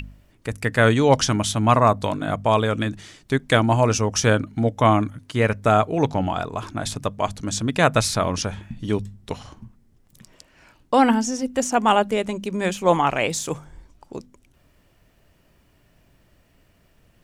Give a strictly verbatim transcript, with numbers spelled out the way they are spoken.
ketkä käy juoksemassa maratoneja paljon, niin tykkää mahdollisuuksien mukaan kiertää ulkomailla näissä tapahtumissa. Mikä tässä on se juttu? Onhan se sitten samalla tietenkin myös lomareissu.